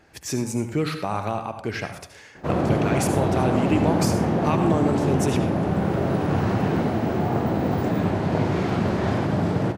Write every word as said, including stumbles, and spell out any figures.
Zinsen für Sparer abgeschafft. Laut Vergleichsportal Verivox haben neunundvierzig